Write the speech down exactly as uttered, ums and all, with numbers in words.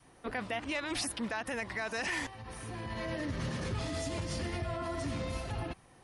Naprawdę? Ja bym wszystkim dała tę nagrodę.